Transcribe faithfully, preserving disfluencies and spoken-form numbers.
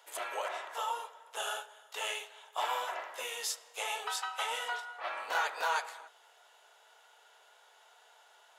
For what? Though the day all these games end. Knock, knock.